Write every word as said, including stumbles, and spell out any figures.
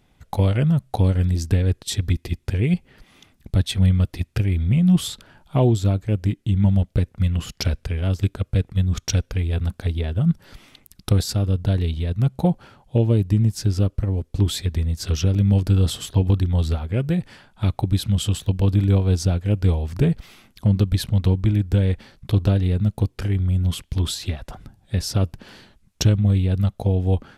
korena. Koren iz devet će biti tri, pa ćemo imati tri minus, a u zagradi imamo pet minus četiri. Razlika pet minus četiri jednaka jedan. To je sada dalje jednako. Ova jedinica je zapravo plus jedinica. Želimo ovdje da se oslobodimo zagrade. Ako bismo se oslobodili ove zagrade ovdje, onda bismo dobili da je to dalje jednako tri minus plus jedan. E sad, čemu je jednako ovo